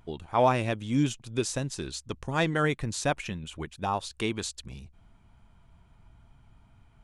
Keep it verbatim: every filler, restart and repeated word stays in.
how I have used the senses, the primary conceptions which thou gavest me.